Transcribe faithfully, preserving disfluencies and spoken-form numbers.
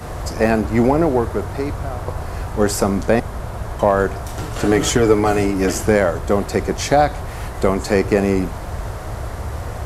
And you want to work with PayPal or some bank card to make sure the money is there. Don't take a check, don't take any